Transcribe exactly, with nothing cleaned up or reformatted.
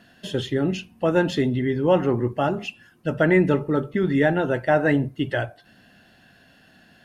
Les sessions poden ser individuals o grupals depenent del col·lectiu diana de cada entitat.